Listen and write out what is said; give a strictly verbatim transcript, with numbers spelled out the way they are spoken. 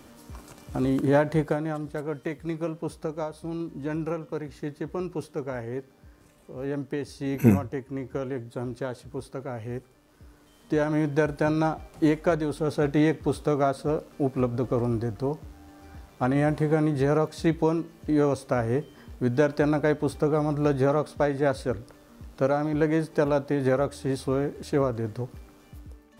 आणि या ठिकाणी आमच्याकडे टेक्निकल पुस्तकं असून जनरल परीक्षेचे पण पुस्तकं आहेत, एम पी एस सी किंवा टेक्निकल एक्झामचे अशी पुस्तकं आहेत. ते आम्ही विद्यार्थ्यांना एका दिवसासाठी एक पुस्तक असं उपलब्ध करून देतो. आणि या ठिकाणी झेरॉक्सची पण व्यवस्था आहे. विद्यार्थ्यांना काही पुस्तकामधलं झेरॉक्स पाहिजे असेल तर आम्ही लगेच त्याला ते झेरॉक्सची सोय सेवा देतो.